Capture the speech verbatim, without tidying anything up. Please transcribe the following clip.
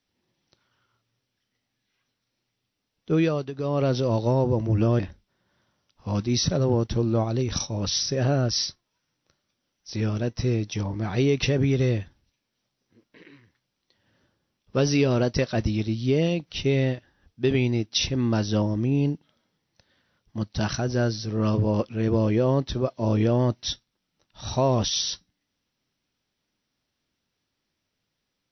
دو یادگار از آقا و مولای هادی صلوات الله علیه خاصه هست. زیارت جامعه کبیره و زیارت قدیریه که ببینید چه مضامین متخذ از روایات و آیات خاص.